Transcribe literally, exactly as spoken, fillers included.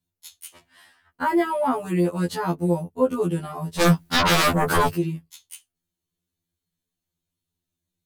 Anyanwụ a nwere ọcha abụọ, odo odo na ọcha, gbara okirikiri.